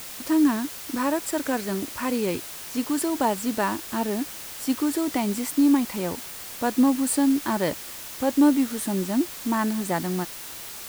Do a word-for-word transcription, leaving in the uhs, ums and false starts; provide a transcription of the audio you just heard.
बिथाङा भारत सोरखारजों फारियै जिगुजौ बाजिबा आरो जिगुजौ दाइनजिस्नि मायथाइयाव पद्म भूषण आरो पद्म विभूषणजों मान होजादोंमोन।